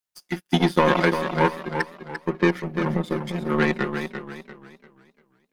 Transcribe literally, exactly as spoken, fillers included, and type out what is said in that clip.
if these are isomorphic rotation numbers or generator.